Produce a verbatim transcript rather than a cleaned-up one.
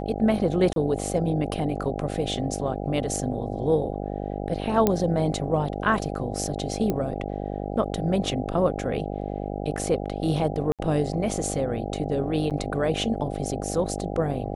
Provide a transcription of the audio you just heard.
It mattered little with semi-mechanical professions like medicine or the law, but how was a man to write articles such as he wrote, not to mention poetry, except he had the repose necessary to the reintegration of his exhausted brain?